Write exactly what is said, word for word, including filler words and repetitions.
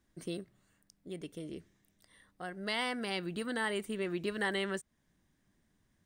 थी। ये देखिए जी, और मैं मैं वीडियो बना रही थी, मैं वीडियो बनाने में